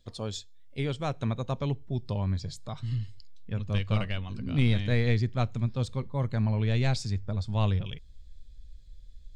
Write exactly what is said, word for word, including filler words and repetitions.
se olisi, ei olisi välttämättä tapellut putoamisesta. Mm. Ja mutta tuota, ei korkeammaltakaan. Niin, että niin. ei, ei sitten välttämättä olisi korkeammalla ollut ja Jässi sitten pelasi Valioliigassa.